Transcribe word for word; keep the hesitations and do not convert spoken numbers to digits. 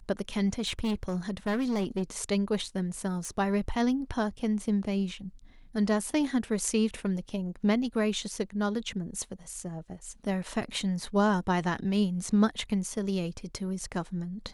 but the Kentish people had very lately distinguished themselves by repelling Perkin's invasion, and as they had received from the king many gracious acknowledgments for this service, their affections were by that means much conciliated to his government.